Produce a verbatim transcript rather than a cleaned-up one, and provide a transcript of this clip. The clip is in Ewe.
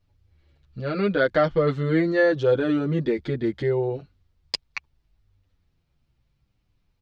Nyɔnu ɖeka ƒe viwoe nye dzɔɖeyomi ɖekɛɖekɛwo.